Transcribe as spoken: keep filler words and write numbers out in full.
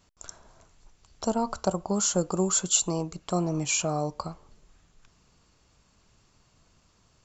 трактор гоша игрушечный и бетономешалка